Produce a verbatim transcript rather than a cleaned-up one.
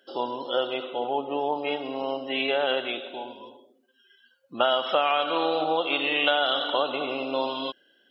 أن اخرجوا من دياركم ما فعلوه إلا قليل